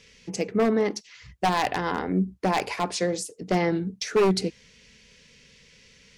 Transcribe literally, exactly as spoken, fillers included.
authentic moment that um, that captures them true to